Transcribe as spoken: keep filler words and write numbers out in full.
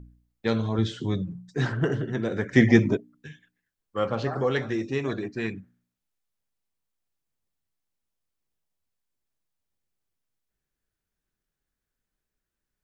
يا نهار اسود. لا ده كتير جدا. ما فعشان كده بقول لك دقيقتين ودقيقتين.